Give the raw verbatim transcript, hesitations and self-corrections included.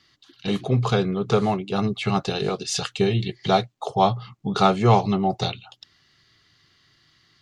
Elles comprennent notamment les garnitures intérieures des cercueils, les plaques, croix ou gravures ornementales.